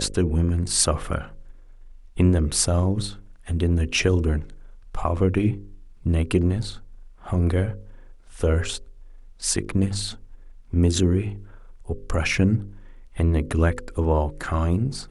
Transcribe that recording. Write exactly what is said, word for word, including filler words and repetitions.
the women suffer, in themselves and in their children, poverty, nakedness, hunger, thirst, sickness, misery, oppression, and neglect of all kinds,